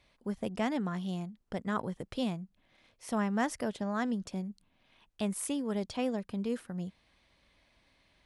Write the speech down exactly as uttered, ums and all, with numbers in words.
with a gun in my hand, but not with a pen, so I must go to Lymington and see what a tailor can do for me.